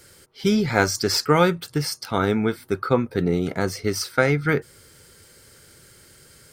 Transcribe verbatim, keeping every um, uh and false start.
He has described this time with the company as his favorite.